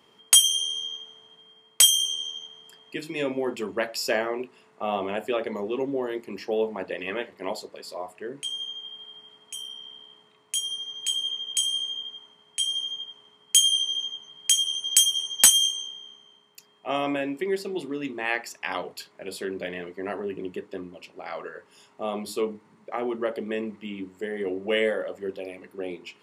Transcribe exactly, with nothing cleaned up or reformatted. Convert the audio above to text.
Gives me a more direct sound, um, and I feel like I'm a little more in control of my dynamic. I can also play softer. Um, and finger cymbals really max out at a certain dynamic. You're not really going to get them much louder. Um, so I would recommend be very aware of your dynamic range.